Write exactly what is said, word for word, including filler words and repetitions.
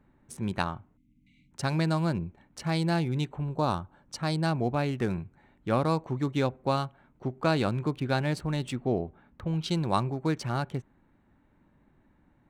있습니다. 장매너는 차이나 유니콤과 차이나 모바일 등 여러 국유기업과 국가연구기관을 손에 쥐고 통신 왕국을 장악했습니다.